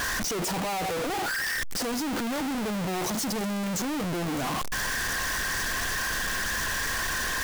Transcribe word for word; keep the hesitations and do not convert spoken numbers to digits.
이제 잡아야 되고, 전신 근력 운동도 같이 되는 좋은 운동이야.